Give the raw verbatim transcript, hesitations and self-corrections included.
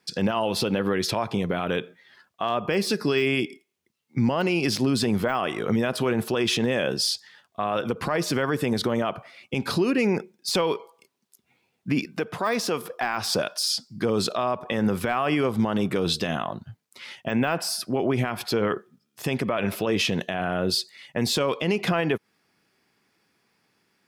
and now all of a sudden everybody's talking about it. Uh, basically, money is losing value. I mean, that's what inflation is. Uh, the price of everything is going up, including, so the, the price of assets goes up and the value of money goes down. And that's what we have to think about inflation as. And so any kind of